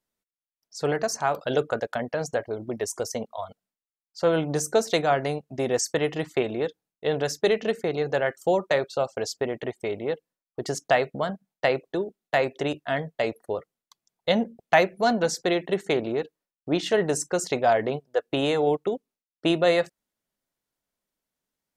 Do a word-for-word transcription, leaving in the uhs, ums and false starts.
So let us have a look at the contents that we will be discussing on. So we will discuss regarding the respiratory failure. In respiratory failure, there are four types of respiratory failure, which is type one, type two, type three and type four. In type one respiratory failure, we shall discuss regarding the P a O two, P by F